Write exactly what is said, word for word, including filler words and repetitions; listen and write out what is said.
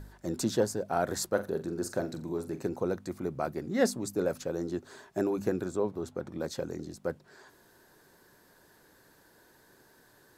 And teachers are respected in this country because they can collectively bargain. Yes, we still have challenges, and we can resolve those particular challenges. But